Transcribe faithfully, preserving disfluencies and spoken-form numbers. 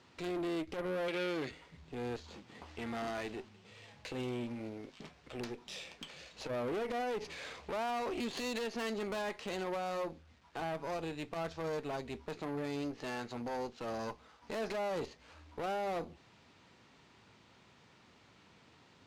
Clean the carburetor. Just in my clean fluid. So yeah, guys. Well, you see this engine back in a while. I've ordered the parts for it, like the piston rings and some bolts. So yes, guys. Well.